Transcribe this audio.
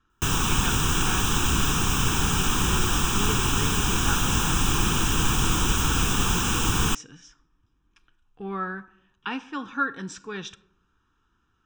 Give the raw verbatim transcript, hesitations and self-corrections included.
Or I feel hurt and squished.